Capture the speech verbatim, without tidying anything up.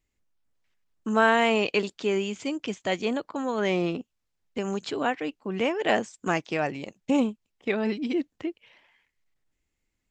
Mae, el que dicen que está lleno como de, de mucho barro y culebras. Mae, qué valiente, qué valiente.